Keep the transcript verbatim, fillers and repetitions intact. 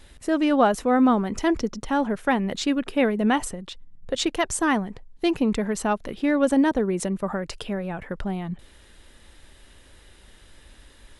Sylvia was for a moment tempted to tell her friend that she would carry the message, but she kept silent, thinking to herself that here was another reason for her to carry out her plan.